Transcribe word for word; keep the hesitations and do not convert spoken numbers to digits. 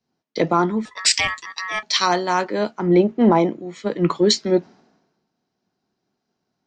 Der Bahnhof steht in der Tallage am linken Mainufer in größtmög